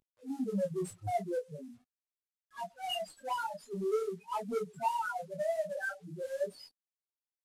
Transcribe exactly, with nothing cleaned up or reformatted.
even of this public one. I passed twice in the week. I did try, but all that I possess.